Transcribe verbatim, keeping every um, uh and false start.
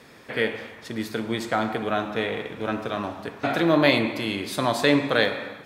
che si distribuisca anche durante, durante la notte. Altri momenti sono sempre